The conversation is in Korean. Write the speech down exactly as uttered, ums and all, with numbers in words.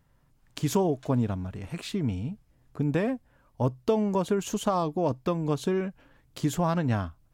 기소권이란 말이에요. 핵심이. 근데 어떤 것을 수사하고 어떤 것을 기소하느냐.